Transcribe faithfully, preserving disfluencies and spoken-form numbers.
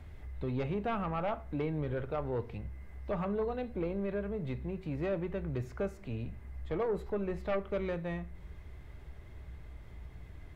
तो यही था हमारा प्लेन मिरर का वर्किंग। तो हम लोगों ने प्लेन मिरर में जितनी चीज़ें अभी तक डिस्कस की, चलो उसको लिस्ट आउट कर लेते हैं।